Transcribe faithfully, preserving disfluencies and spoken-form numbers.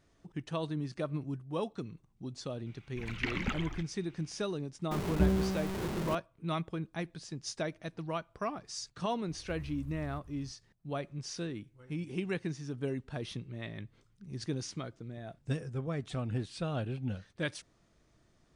who told him his government would welcome Woodside into P N G and would consider selling its nine point eight percent at the right nine point eight percent stake at the right price. Coleman's strategy now is wait and see. He he reckons he's a very patient man. He's going to smoke them out. The, the weight's on his side, isn't it? That's